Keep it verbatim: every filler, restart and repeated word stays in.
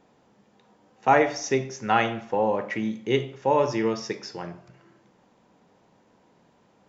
five six nine four three eight four zero six one